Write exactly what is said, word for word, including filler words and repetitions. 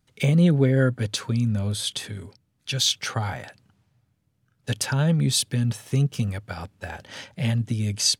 Anywhere between those two, just try it. The time you spend thinking about that and the experience